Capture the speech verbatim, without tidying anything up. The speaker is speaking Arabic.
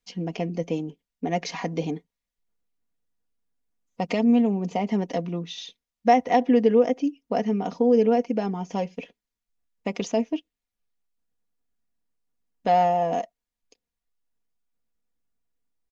في المكان ده تاني، مالكش حد هنا. فكمل، ومن ساعتها ما تقابلوش. بقى اتقابلوا دلوقتي وقت ما اخوه دلوقتي بقى مع سايفر. فاكر سايفر؟ ف